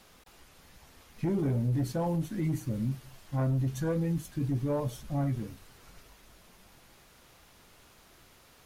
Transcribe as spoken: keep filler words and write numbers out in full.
Julian disowns Ethan and determines to divorce Ivy.